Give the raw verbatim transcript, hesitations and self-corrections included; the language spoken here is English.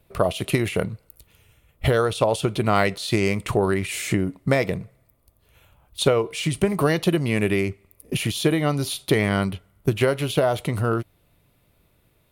prosecution. Harris also denied seeing Tory shoot Meghan. So she's been granted immunity. She's sitting on the stand. The judge is asking her,